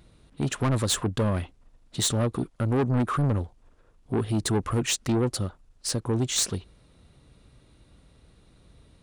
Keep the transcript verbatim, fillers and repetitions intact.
Each one of us would die, just like an ordinary criminal, were he to approach the altar sacrilegiously.